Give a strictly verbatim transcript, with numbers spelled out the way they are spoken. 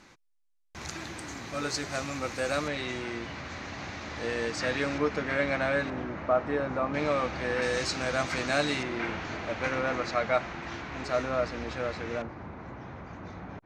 Hola, soy Germán Berterame y eh, sería un gusto que vengan a ver el partido del domingo, que es una gran final y espero verlos acá. Un saludo a Semillero Azulgrana.